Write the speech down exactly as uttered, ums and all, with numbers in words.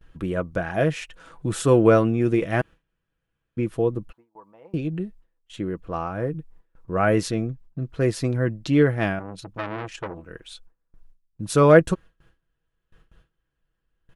be abashed, who so well knew the answer before the plea were made, she replied, rising and placing her dear hands upon my shoulders. And so I took